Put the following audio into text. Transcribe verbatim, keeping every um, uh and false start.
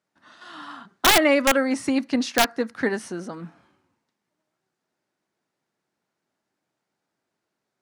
Unable to receive constructive criticism.